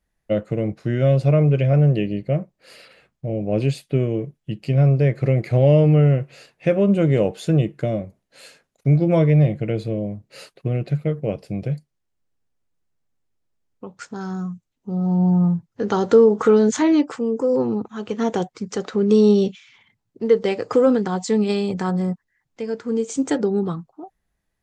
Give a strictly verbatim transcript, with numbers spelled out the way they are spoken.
그러니까 그런 부유한 사람들이 하는 얘기가 어, 맞을 수도 있긴 한데 그런 경험을 해본 적이 없으니까 궁금하긴 해. 그래서 돈을 택할 것 같은데. 그렇구나. 어, 나도 그런 삶이 궁금하긴 하다. 진짜 돈이, 근데 내가, 그러면 나중에 나는 내가 돈이 진짜 너무 많고,